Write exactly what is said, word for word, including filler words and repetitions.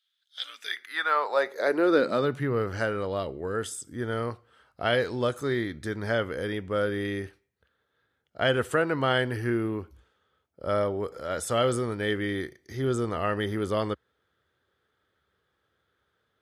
I don't think, you know, like, I know that other people have had it a lot worse, you know. I luckily didn't have anybody. I had a friend of mine who, uh, so I was in the Navy. He was in the Army. He was on the